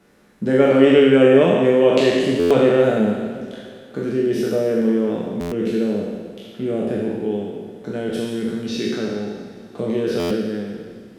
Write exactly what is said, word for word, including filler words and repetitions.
내가 너희를 위하여 여호와께 기도하리라 하니 그들이 미스바에 모여 물을 길어 그 앞에 보고 그날 종일 금식하고 거기에서 이르되